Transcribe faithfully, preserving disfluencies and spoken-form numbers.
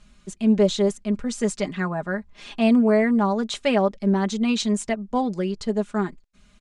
Ambitious and persistent, however, and where knowledge failed, imagination stepped boldly to the front.